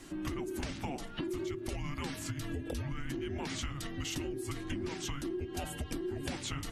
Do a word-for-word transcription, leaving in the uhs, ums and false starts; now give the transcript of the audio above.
Teraz to to, chcecie tolerancji w ogóle nie macie, myślących inaczej po prostu upływacie.